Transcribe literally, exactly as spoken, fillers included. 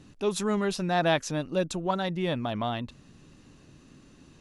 Those rumors and that accident led to one idea in my mind.